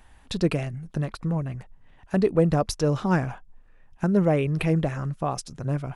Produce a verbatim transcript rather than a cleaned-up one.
it again the next morning, and it went up still higher, and the rain came down faster than ever.